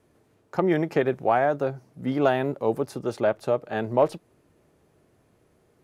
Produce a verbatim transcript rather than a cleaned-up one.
communicated via the V LAN over to this laptop and multiple